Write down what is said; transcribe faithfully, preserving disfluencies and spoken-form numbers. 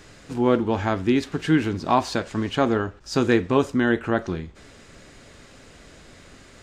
wood will have these protrusions offset from each other so they both marry correctly.